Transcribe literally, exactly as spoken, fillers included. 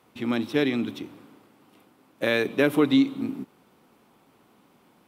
humanitarian duty. Uh, therefore, the